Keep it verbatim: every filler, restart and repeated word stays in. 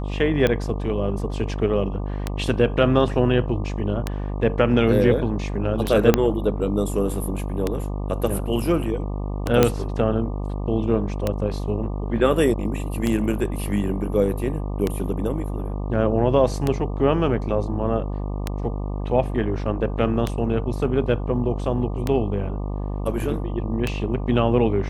şey diyerek satıyorlardı, satışa çıkarıyorlardı. İşte depremden sonra yapılmış bina, depremden önce ee, yapılmış bina. Hatay'da işte ne oldu depremden sonra satılmış binalar? Hatta yani. Futbolcu öldü ya. Evet, Hatay bir tane futbolcu ölmüştü Hatay Spor'un. O bina da yeniymiş. iki bin yirmi birde, iki bin yirmi bir gayet yeni. dört yılda bina mı yıkılır ya? Yani ona da aslında çok güvenmemek lazım. Bana çok tuhaf geliyor şu an. Depremden sonra yapılsa bile deprem doksan dokuzda oldu yani. Tabii canım. yirmi beş yıllık binalar oluyor